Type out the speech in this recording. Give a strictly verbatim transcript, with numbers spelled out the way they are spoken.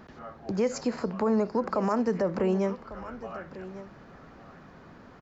детский футбольный клуб команды добрыня